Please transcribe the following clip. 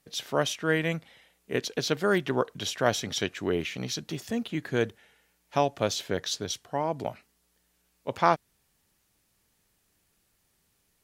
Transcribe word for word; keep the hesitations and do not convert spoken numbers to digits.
It's frustrating. It's, it's a very di- distressing situation. He said, do you think you could help us fix this problem? Well, Pastor,